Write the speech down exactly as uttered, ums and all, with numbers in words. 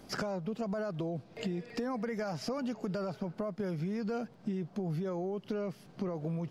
caso do trabalhador, que tem a obrigação de cuidar da sua própria vida e, por via outra, por algum motivo,